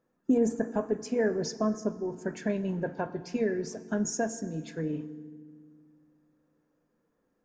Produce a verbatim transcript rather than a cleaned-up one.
He is the puppeteer responsible for training the puppeteers on Sesame Tree.